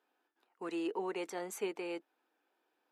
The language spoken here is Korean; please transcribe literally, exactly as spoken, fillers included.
우리 오래전 세대의